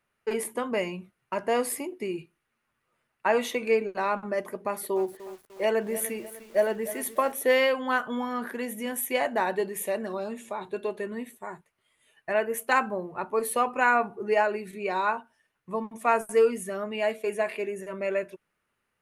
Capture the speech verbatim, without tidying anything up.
Isso também, até eu sentir. Aí eu cheguei lá, a médica passou, ela disse, ela disse, isso pode ser uma, uma crise de ansiedade. Eu disse, é não, é um infarto, eu estou tendo um infarto. Ela disse, tá bom, após só para lhe aliviar, vamos fazer o exame. Aí fez aquele exame eletro.